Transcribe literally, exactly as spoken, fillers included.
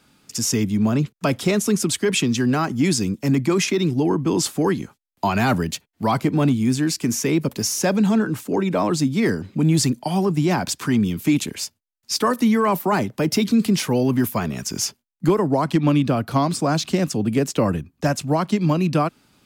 To save you money by canceling subscriptions you're not using and negotiating lower bills for you. On average, Rocket Money users can save up to seven hundred forty dollars a year when using all of the app's premium features. Start the year off right by taking control of your finances. Go to rocketmoney.com slash cancel to get started. That's rocketmoney dot com.